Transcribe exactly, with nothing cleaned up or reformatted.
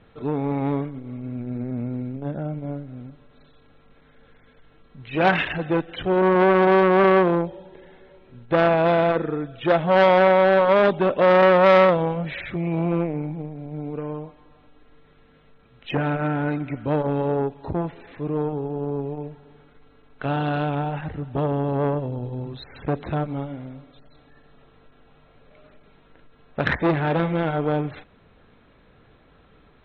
جهد تو در جهاد عاشورا جنگ با کفر و قهر با ستم است. وقتی حرم اول